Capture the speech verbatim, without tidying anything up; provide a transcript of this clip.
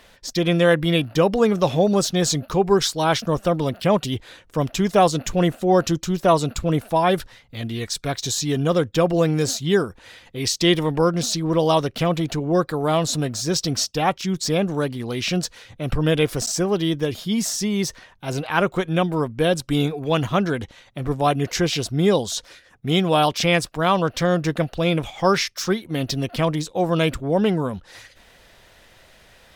stating there had been a doubling of the homelessness in Cobourg slash Northumberland County from two thousand twenty-four to two thousand twenty-five, and he expects to see another doubling this year. A state of emergency would allow the county to work around some existing statutes and regulations and permit a facility that he sees as an adequate number of beds, being one hundred, and provide nutritious meals. Meanwhile, Chance Brown returned to complain of harsh treatment in the county's overnight warming room.